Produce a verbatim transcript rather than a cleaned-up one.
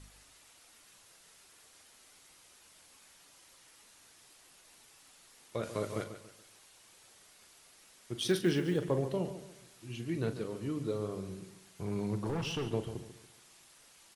Ouais, ouais, ouais. Tu sais ce que j'ai vu il y a pas longtemps? J'ai vu une interview d'un un grand chef d'entreprise